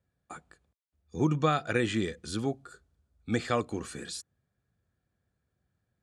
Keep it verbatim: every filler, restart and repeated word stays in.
Hudba, režie, zvuk Michal Kurfiřt.